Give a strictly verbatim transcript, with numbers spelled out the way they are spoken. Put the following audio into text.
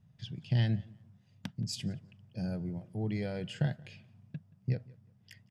because we can. Instrument, uh, we want audio track. Yep.